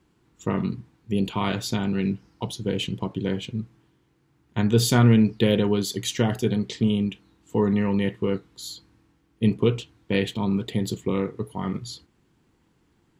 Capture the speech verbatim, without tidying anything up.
from the entire Sanrin observation population. And this Sanrin data was extracted and cleaned for a neural network's input based on the TensorFlow requirements.